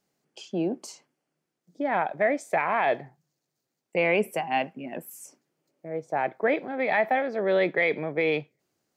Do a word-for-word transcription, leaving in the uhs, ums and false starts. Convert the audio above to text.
Cute. Yeah, very sad. Very sad, yes. Very sad. Great movie. I thought it was a really great movie.